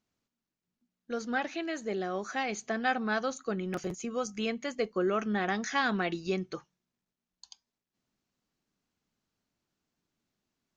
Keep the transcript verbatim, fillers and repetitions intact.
Los márgenes de la hoja están armados con inofensivos dientes de color naranja amarillento.